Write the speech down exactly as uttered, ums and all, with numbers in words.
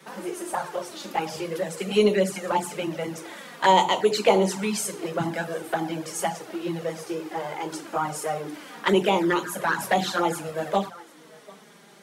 Because it's a South Gloucestershire-based university, the University of the West of England, uh, which again has recently won government funding to set up a university uh, enterprise zone. And again, that's about specialising in robotics.